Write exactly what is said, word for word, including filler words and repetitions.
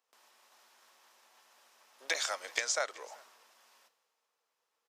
Déjame pensarlo.